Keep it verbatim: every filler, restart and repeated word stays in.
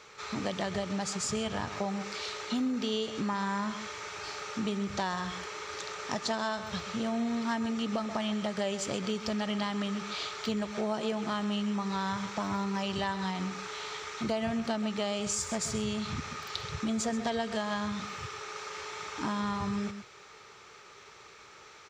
agad-agad masisira kung hindi mabenta. At saka yung aming ibang paninda guys ay dito na rin namin kinukuha yung aming mga pangangailangan. Ganon kami guys kasi minsan talaga um,